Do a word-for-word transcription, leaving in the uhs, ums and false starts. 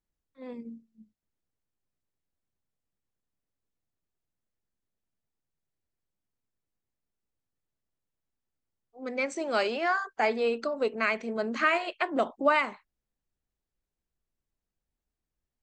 Ừ. Mình đang suy nghĩ á, tại vì công việc này thì mình thấy áp lực quá.